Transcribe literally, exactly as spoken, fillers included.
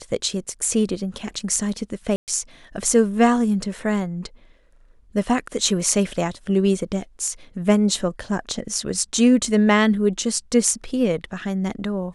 shocked that she had succeeded in catching sight of the face of so valiant a friend. The fact that she was safely out of Louise Adet's vengeful clutches was due to the man who had just disappeared behind that door.